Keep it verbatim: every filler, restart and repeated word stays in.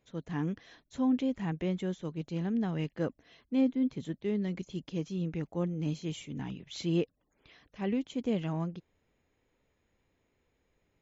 소탕 총재 담변조 속에 딜럼 나외급 내둔 티주 뛰는 그 티케지 인별권 내시 쉬나 없이 달류 최대 라왕기